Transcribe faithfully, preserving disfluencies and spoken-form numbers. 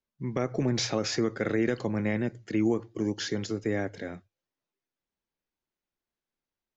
Va començar la seva carrera com a nena actriu a produccions de teatre.